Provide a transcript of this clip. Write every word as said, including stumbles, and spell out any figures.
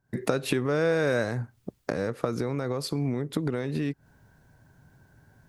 A expectativa é, é fazer um negócio muito grande